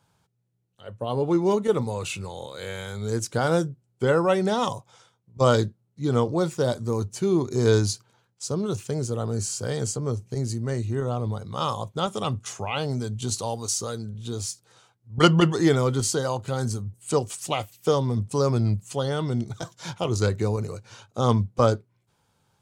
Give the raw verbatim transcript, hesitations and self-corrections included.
I probably will get emotional, and it's kind of there right now. But, you know, with that, though, too, is some of the things that I may say and some of the things you may hear out of my mouth, not that I'm trying to just all of a sudden just, blah, blah, blah, you know, just say all kinds of filth, flap, film, and flim, and flam, and how does that go anyway? Um, but